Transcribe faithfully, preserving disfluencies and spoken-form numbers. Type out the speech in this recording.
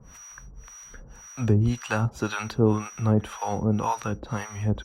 The heat lasted until nightfall, and all that time we had